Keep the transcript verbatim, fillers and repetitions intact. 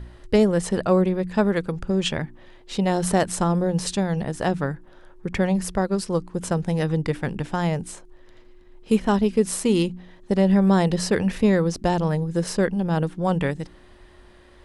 Baylis had already recovered her composure. She now sat somber and stern as ever, returning Spargo's look with something of indifferent defiance. He thought he could see that in her mind a certain fear was battling with a certain amount of wonder that